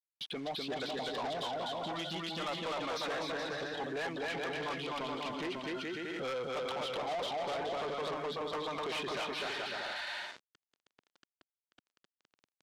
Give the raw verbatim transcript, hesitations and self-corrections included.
Justement, s'il y a de la transparence, vous lui dites qu'il y en a pas de problème, pas de transparence, pas besoin de cocher ça.